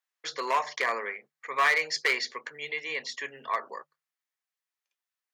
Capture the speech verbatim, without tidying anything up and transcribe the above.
the Loft Gallery, providing space for community and student artwork.